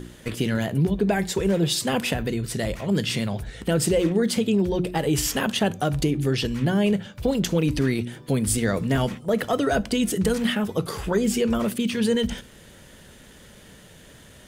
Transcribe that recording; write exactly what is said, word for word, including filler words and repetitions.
The internet, and welcome back to another Snapchat video today on the channel. Now today we're taking a look at a Snapchat update version nine point twenty-three point zero. Now, like other updates, it doesn't have a crazy amount of features in it,